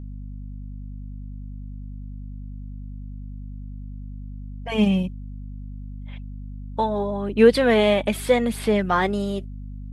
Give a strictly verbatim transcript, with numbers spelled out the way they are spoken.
네. 어, 요즘에 에스엔에스에 많이